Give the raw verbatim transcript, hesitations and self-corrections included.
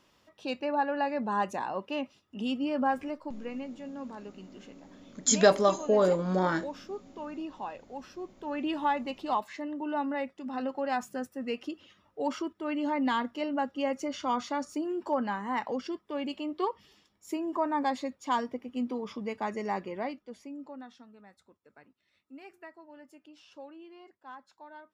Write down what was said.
খেতে ভালো লাগে ভাজা, ওকে, ঘি দিয়ে ভাজলে খুব ব্রেনের জন্য ভালো কিন্তু সেটা। У тебя নেক্সট কি плохое বলেছে, ума. ওষুধ তৈরি হয়, ওষুধ তৈরি হয়, দেখি অপশনগুলো আমরা একটু ভালো করে আস্তে আস্তে দেখি। ওষুধ তৈরি হয় নারকেল, বাকি আছে শশা, সিংকোনা। হ্যাঁ, ওষুধ তৈরি কিন্তু সিংকোনা গাছের ছাল থেকে কিন্তু ওষুধে কাজে লাগে, রাইট? তো সিংকোনার সঙ্গে ম্যাচ করতে পারি। নেক্সট দেখো বলেছে কি, শরীরের কাজ করার